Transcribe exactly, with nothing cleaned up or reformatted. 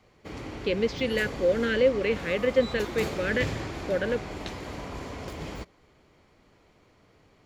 chemistry lab போனாலே ஒரே hydrogen sulphide வாட குடலை